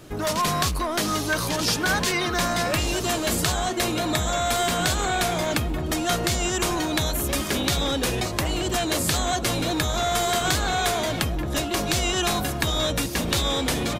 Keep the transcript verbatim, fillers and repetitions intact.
دعا کن روز خوش نبینه ای دل ساده من بیا بیرون از این خیالش ای دل ساده من خیلی گیر افتادی تو دامش